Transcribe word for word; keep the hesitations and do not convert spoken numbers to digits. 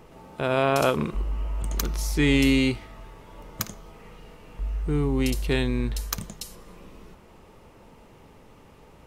Um, let's see who we can...